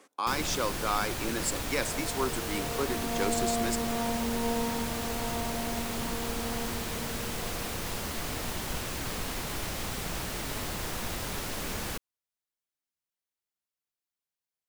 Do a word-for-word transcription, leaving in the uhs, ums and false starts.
I shall die innocent. Yes, these words are being put into Joseph Smith's.